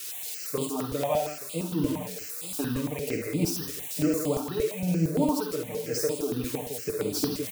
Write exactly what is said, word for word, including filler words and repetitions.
Los guardaba en tu nombre, el nombre que me diste. Los guardé y ninguno se perdió, excepto el hijo de principio.